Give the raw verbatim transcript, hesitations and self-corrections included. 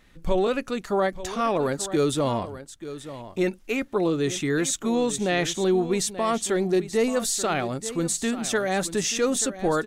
Politically correct Politically tolerance, correct goes, tolerance on. goes on. In April of this In year, April schools this nationally year, will be sponsoring the Day of Silence when students are asked to show support